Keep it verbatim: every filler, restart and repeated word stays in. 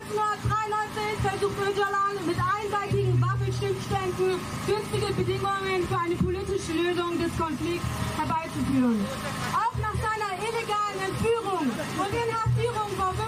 neunzehnhundertdreiundneunzig versucht Öcalan mit einseitigen Waffenstillständen günstige Bedingungen für eine politische Lösung des Konflikts herbeizuführen. Auch nach seiner illegalen Entführung und Inhaftierung vor